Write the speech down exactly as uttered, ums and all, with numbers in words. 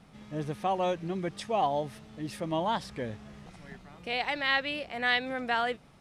There's the fellow number twelve. He's from Alaska. Okay, I'm Abby, and I'm from Valley